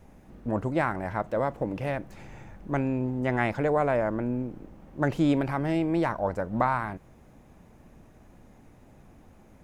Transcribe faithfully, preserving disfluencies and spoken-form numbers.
หมดทุกอย่างเลยครับแต่ว่าผมแค่มันยังไงเขาเรียกว่าอะไรอ่ะมันบางทีมันทำให้ไม่อยากออกจากบ้าน